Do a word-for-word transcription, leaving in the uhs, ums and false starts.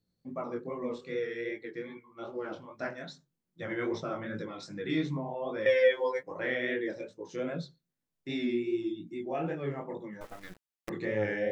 un par de pueblos que, que tienen unas buenas montañas. Y a mí me gusta también el tema del senderismo, de, de correr y hacer excursiones. Y igual le doy una oportunidad también. Porque